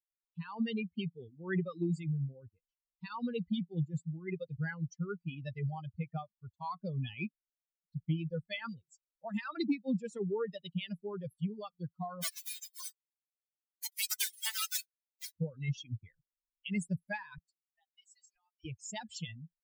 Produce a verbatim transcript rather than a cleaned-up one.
How many people worried about losing their mortgage? How many people just worried about the ground turkey that they want to pick up for taco night to feed their families? Or how many people just are worried that they can't afford to fuel up their car? Important issue here. And it's the fact that this is not the exception